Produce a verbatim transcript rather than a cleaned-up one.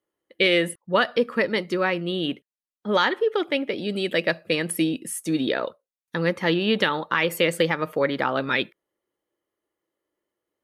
is what equipment do I need? A lot of people think that you need like a fancy studio. I'm going to tell you, you don't. I seriously have a forty dollars mic.